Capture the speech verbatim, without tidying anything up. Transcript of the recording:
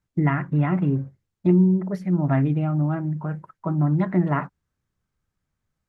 Lá é thì em có xem một vài video nấu ăn có con nó nhắc đến lá.